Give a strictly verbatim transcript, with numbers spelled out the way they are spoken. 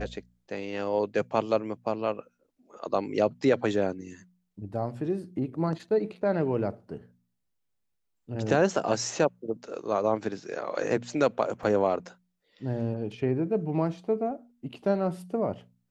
gerçekten ya. O deparlar meparlar adam yaptı yapacağını yani. Dumfries ilk maçta iki tane gol attı. Bir Evet. tanesi de asist yaptı Dumfries. Ya, hepsinde pay- payı vardı. Ee, şeyde de bu maçta da iki tane asisti var.